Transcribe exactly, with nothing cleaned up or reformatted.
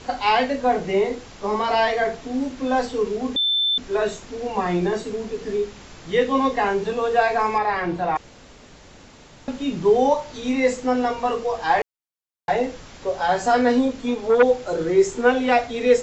add कर दें तो हमारा आएगा two plus root plus two minus root three, ये दोनों कैंसिल हो जाएगा, हमारा आंसर कि दो इरेशनल नंबर को ऐड आए तो ऐसा नहीं कि वो रेशनल या इरेशनल